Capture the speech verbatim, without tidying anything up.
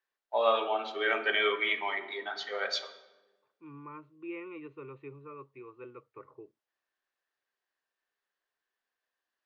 o de algunos si hubieran tenido un hijo y, y nació eso. Más bien ellos son los hijos adoptivos del Doctor Who.